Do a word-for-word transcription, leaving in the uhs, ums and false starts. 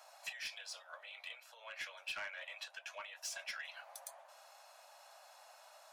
Confucianism remained influential in China into the twentieth century.